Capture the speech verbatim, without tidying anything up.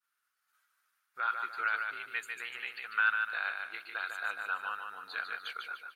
وقتی تو رفتی مثل اینه که من در یک لحظه از زمان منجمد شدم.